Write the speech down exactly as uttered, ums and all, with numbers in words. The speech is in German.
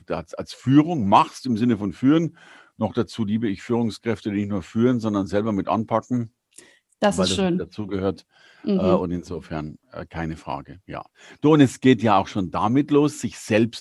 als, als Führung machst, im Sinne von führen. Noch dazu liebe ich Führungskräfte, die nicht nur führen, sondern selber mit anpacken. Das ist schön. Weil das dazu gehört. Mhm. Äh, und insofern äh, keine Frage. Ja. So, und es geht ja auch schon damit los, sich selbst